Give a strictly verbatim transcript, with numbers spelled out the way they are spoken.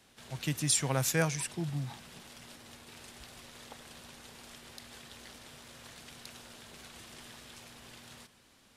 enquêter sur l'affaire jusqu'au bout.